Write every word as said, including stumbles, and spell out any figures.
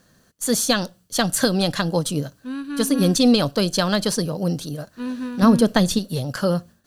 是向向侧面看过去的，嗯、就是眼睛没有对焦，那就是有问题了。嗯、然后我就带去眼科，